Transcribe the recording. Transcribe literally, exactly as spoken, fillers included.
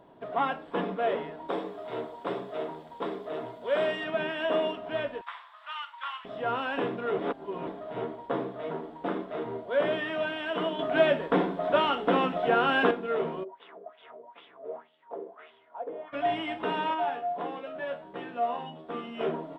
Pots and pans. Where you wear old dresses, sun shining through. Where you wear old dresses, sun comes shining through. I can't believe my eyes, all of this belongs to you.